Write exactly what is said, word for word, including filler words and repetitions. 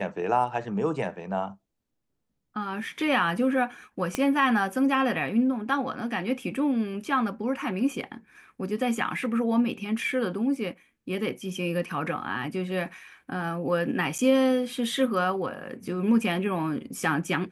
减肥啦，还是没有减肥呢？啊，是这样，就是我现在呢增加了点儿运动，但我呢感觉体重降的不是太明显，我就在想，是不是我每天吃的东西也得进行一个调整啊？就是，呃，我哪些是适合我，就目前这种想减